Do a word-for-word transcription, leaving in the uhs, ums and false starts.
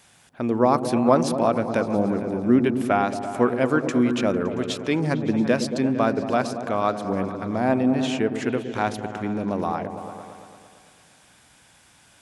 And the rocks in one spot at that moment were rooted fast forever to each other, which thing had been destined by the blessed gods when a man in his ship should have passed between them alive.